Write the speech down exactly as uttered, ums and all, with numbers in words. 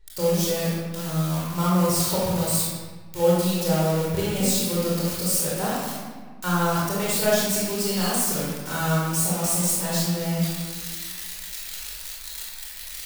to, že uh, máme schopnosť plodiť alebo priniesť život do tohto sveta. A ten menštruačný cyklus je nástroj a my sa vlastne snažíme